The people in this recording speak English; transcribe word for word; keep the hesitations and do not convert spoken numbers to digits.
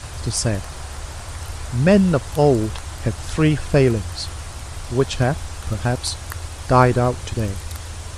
to say, men of old had three failings, which have, perhaps, died out today.